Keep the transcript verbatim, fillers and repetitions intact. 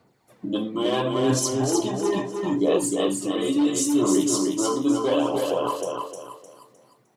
The man with smoky fingers and three stories from the battlefield.